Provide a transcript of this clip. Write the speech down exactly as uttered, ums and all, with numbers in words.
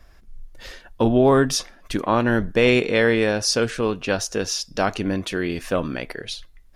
Awards to honor Bay Area social justice documentary filmmakers.